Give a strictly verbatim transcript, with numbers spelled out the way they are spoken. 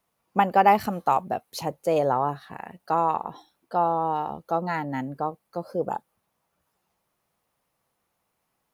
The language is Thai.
มันก็ได้คำตอบแบบชัดเจนแล้วอะค่ะ ก็ ก็ ก็งานนั้นก็ ก็คือแบบ